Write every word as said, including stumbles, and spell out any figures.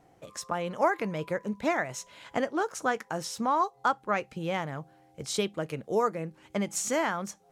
Mixed by an organ maker in Paris, and it looks like a small upright piano. It's shaped like an organ, and it sounds